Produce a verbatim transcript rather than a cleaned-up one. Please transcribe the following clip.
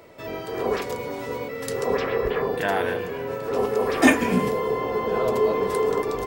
Got it.